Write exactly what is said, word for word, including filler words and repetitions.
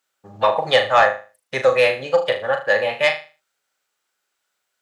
Một góc nhìn thôi, khi tôi nghe với góc nhìn của nó sẽ nghe khác.